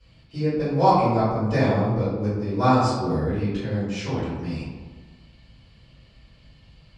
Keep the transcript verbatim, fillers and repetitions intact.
He had been walking up and down, but with the last word he turned short of me.